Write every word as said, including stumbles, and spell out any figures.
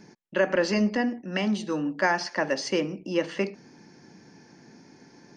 Representen menys d'un cas cada cent i afecten